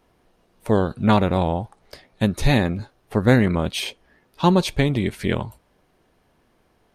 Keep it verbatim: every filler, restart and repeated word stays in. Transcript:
for not at all, and ten for very much. How much pain do you feel?